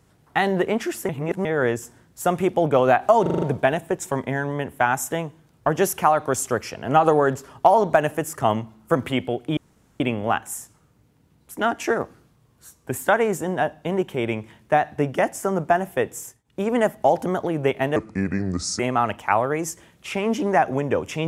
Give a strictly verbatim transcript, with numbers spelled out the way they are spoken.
And the interesting thing here is some people go that, oh, the benefits from intermittent fasting are just caloric restriction. In other words, all the benefits come from people eat, eating less. It's not true. The study is in, uh, indicating that they get some of the benefits, even if ultimately they end up eating the same amount of calories, changing that window, changing